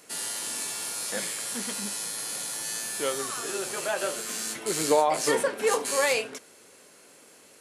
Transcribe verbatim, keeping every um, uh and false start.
Yep. Yeah, it doesn't feel bad, does it? This is awesome. It doesn't feel great.